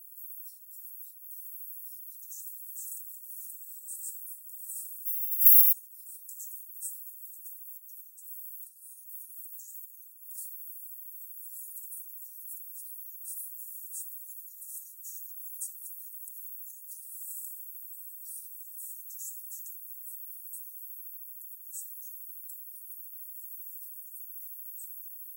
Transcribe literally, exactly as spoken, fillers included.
They've been electing their legislators for a hundred years in some colonies. They knew about habeas corpus. They knew about trial by jury. They have that experience. You have to feel bad for these Arabs in the Arab Spring or the French in seventeen eighty-nine. What did they have? They hadn't been a French Estates General in yet for, for over a century. Or, or nearly, yeah, over, well over a century.